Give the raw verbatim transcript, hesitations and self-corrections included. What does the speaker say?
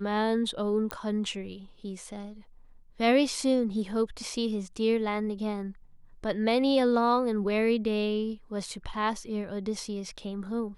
Man's own country, he said. Very soon he hoped to see his dear land again, but many a long and weary day was to pass ere Odysseus came home.